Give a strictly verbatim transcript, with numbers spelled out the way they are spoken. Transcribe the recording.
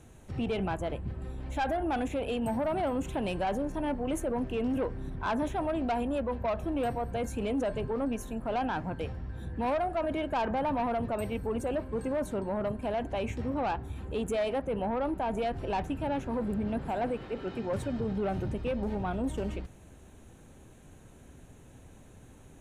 পীরের মাজারে। সাধারণ মানুষের এই মহরমের অনুষ্ঠানে গাজল থানার পুলিশ এবং কেন্দ্র আধা সামরিক বাহিনী এবং কঠোর নিরাপত্তায় ছিলেন যাতে কোনো বিশৃঙ্খলা না ঘটে। মহরম কমিটির কারবালা মহরম কমিটির পরিচালক প্রতি বছর মহরম খেলার তাই শুরু হওয়া এই জায়গাতে মহরম, তাজিয়া, লাঠি খেলা সহ বিভিন্ন খেলা দেখতে প্রতি বছর দূর দূরান্ত থেকে বহু মানুষজন